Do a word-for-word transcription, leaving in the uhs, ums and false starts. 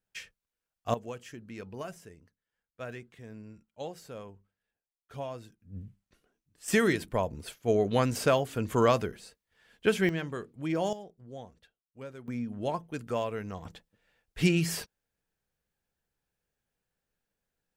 of what should be a blessing, but it can also cause serious problems for oneself and for others. Just remember, we all want, whether we walk with God or not, peace,